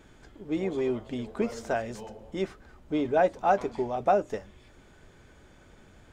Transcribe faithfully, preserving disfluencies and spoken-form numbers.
we will be criticized if we write articles about them.